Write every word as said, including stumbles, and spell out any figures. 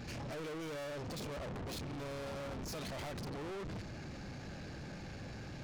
أولوية القصوى باش نصلحوا حاجة الطرود.